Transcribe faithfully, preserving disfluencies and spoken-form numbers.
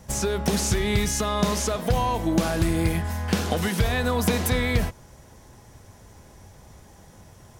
Se pousser sans savoir où aller, on buvait nos étés